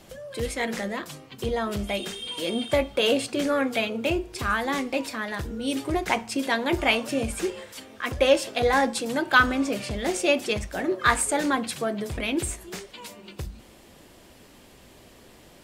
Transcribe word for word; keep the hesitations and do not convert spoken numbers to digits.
చూసారు కదా, ఇలా ఉంటాయి. ఎంత టేస్టీగా ఉంటాయంటే చాలా అంటే చాలా. మీరు కూడా ఖచ్చితంగా ట్రై చేసి ఆ టేస్ట్ ఎలా వచ్చిందో కామెంట్ సెక్షన్లో షేర్ చేసుకోవడం అస్సలు మర్చిపోద్దు ఫ్రెండ్స్.